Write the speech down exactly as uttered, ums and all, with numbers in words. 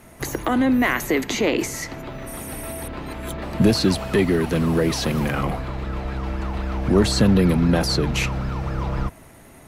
On a massive chase. This is bigger than racing now. We're sending a message.